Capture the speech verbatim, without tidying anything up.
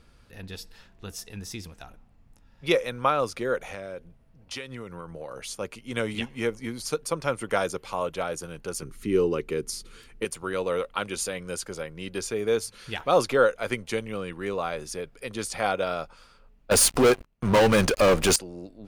and just let's end the season without him. Yeah, and Myles Garrett had genuine remorse. Like, you know, you, yeah. you have you sometimes where guys apologize and it doesn't feel like it's it's real, or I'm just saying this because I need to say this. Yeah. Myles Garrett, I think, genuinely realized it and just had a a split moment of just